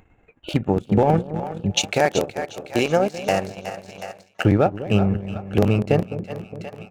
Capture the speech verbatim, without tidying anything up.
He was born in Chicago, Illinois and grew up in Bloomington,